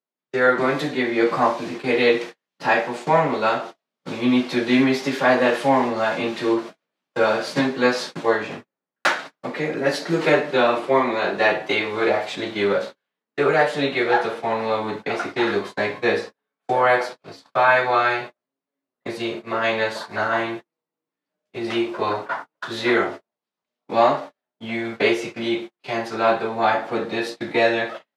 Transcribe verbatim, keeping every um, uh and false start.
they are going to give you a complicated type of formula. You need to demystify that formula into the simplest version. Okay, let's look at the formula that they would actually give us. They would actually give us the formula which basically looks like this. four x plus five y is e minus nine is equal to zero. Well, you basically cancel out the y, put this together,